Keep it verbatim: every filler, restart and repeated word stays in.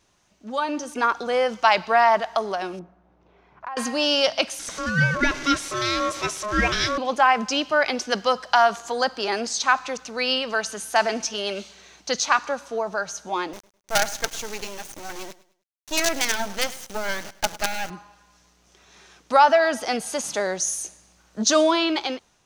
One does not live by bread alone. As we explore what this means this morning, we'll dive deeper into the book of Philippians, chapter three, verses seventeen to chapter four, verse one, for our scripture reading this morning. Hear now this word of God. Brothers and sisters, join in